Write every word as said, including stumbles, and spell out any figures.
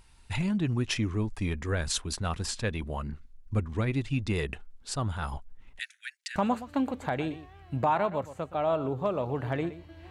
The hand in which he wrote the address was not a steady one, but write it he did, somehow. समस्तଙ୍କୁ छाड़ी बारह वर्ष काल लुह लहू ढाली